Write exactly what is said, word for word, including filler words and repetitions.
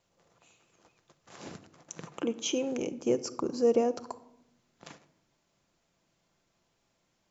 включи мне детскую зарядку